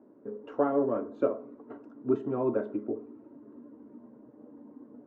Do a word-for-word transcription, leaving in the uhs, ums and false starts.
trial run. So wish me all the best, people.